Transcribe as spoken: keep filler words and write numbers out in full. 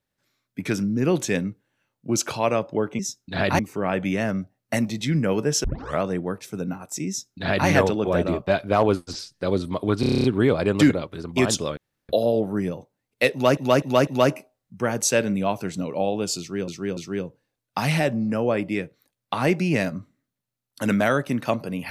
because Middleton was caught up working I, for I B M. And did you know this? How they worked for the Nazis? I had, I had no to look that idea. up. That that was that was was it real? I didn't Dude, look it up. It's mind blowing. All real. It, like like like like Brad said in the author's note, all this is real. Is real. Is real. I had no idea. I B M, an American company,